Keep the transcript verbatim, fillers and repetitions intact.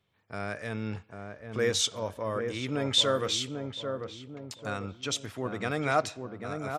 Uh, in uh, place of our evening service. And just before beginning that, uh,